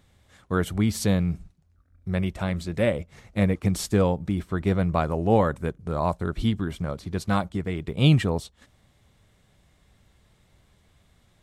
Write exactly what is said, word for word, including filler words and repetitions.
Whereas we sin many times a day, and it can still be forgiven by the Lord, that the author of Hebrews notes. He does not give aid to angels,